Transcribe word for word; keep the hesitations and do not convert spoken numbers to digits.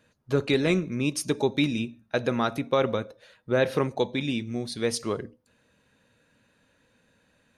The Kelang meets the Kopili at the Mati Parbat, where from Kopili moves westward.